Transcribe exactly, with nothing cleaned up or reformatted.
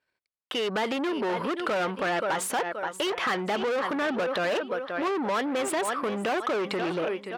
কেইবাদিনো বহুত গৰম পৰাৰ পাছত এই ঠাণ্ডা বৰষুণৰ বতৰে মোৰ মন মেজাজ সুন্দৰ কৰি তুলিলে।